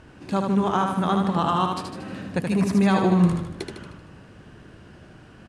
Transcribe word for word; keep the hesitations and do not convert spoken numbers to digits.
Ich glaube nur auf eine andere Art. Da ging es mehr um